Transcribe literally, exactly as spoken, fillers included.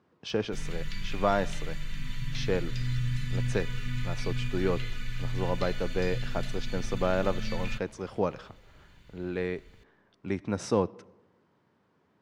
שש עשרה, שבע עשרה של לצאת, לעשות שטויות, לחזור הביתה ב-אחת עשרה שתים עשרה בלילה ושהורים שלך יצרכו עליך, להתנסות,